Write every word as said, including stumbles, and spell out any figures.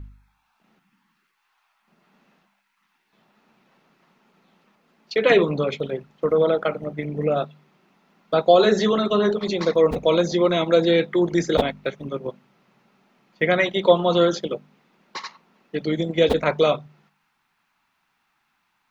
সেটাই বন্ধু, আসলে ছোটবেলার কাটানো দিনগুলা বা কলেজ জীবনের কথাই তুমি চিন্তা করো না, কলেজ জীবনে আমরা যে ট্যুর দিছিলাম একটা সুন্দরবন, সেখানে কি কম মজা হয়েছিল? যে দুই দিন গিয়ে যে থাকলাম।